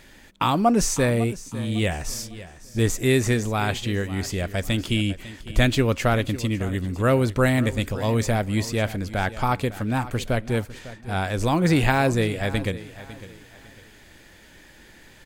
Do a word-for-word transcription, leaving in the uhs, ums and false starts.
I'm going to say, say yes. yes. This is his last year at U C F. I think he potentially will try to continue to even grow his brand. I think he'll always have U C F in his back pocket from that perspective. Uh, as long as he has a, I think, a